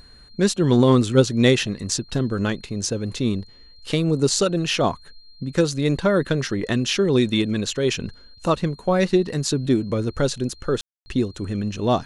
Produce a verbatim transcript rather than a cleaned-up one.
Mister Malone's resignation in September nineteen seventeen came with a sudden shock, because the entire country, and surely the administration, thought him quieted and subdued by the president's personal appeal to him in July.